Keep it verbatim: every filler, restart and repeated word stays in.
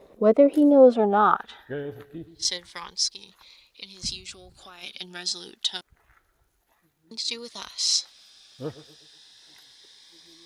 Whether he knows or not, said Vronsky in his usual quiet and resolute tone, "things to do with us."